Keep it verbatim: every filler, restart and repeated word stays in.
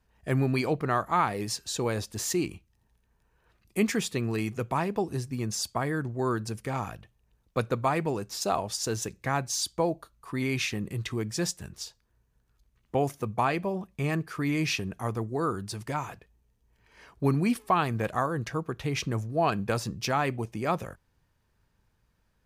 and when we open our eyes so as to see. Interestingly, the Bible is the inspired words of God, but the Bible itself says that God spoke creation into existence. Both the Bible and creation are the words of God. When we find that our interpretation of one doesn't jibe with the other,